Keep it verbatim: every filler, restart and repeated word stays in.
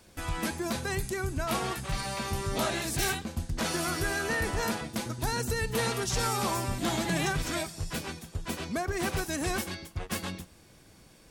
If you think you know what is hip, if you're really hip, the passing years will show you're in a hip trip, maybe hipper than hip.